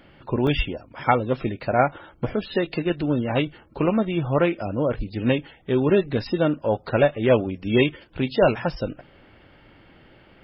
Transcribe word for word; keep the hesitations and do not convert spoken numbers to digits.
Croatia maxaa laga fili karaa muxuuse kaga duwan yahay kulamadii horey aan u arki jirnay ee wareegga sidan oo kale ayaa weydiiyay Rijaal Xasan